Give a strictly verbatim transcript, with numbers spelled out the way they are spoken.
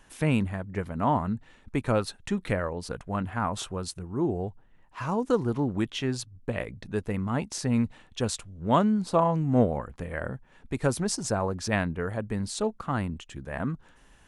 fain have driven on, because two carols at one house was the rule, how the little witches begged that they might sing just one song more there, because Missus Alexander had been so kind to them,